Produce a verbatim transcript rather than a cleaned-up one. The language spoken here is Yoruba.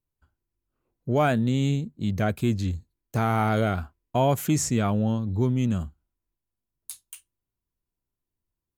wà ní ìdàkejì tààrà ọ́fíìsì àwọn gómìnà.